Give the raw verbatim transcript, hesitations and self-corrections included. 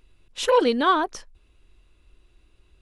Surely not.